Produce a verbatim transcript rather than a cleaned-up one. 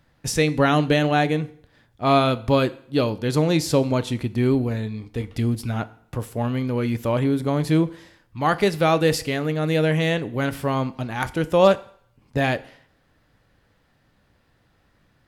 Saint Brown bandwagon. Uh, but, yo, there's only so much you could do when the dude's not performing the way you thought he was going to. Marquez Valdes-Scantling, on the other hand, went from an afterthought that